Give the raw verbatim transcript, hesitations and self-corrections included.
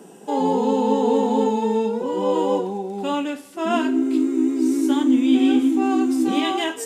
Oh, quand le phoque s'ennuie, il regarde